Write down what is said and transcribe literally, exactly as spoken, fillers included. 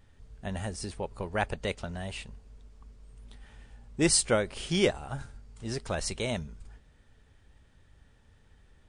and has this what we call rapid declination. This stroke here is a classic M.